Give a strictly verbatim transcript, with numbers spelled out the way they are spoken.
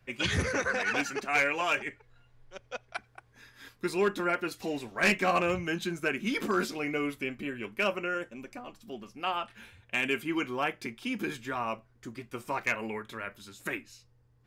in his entire life. Because Lord Teraptus pulls rank on him, mentions that he personally knows the Imperial Governor, and the Constable does not, and if he would like to keep his job, to get the fuck out of Lord Teraptus' face.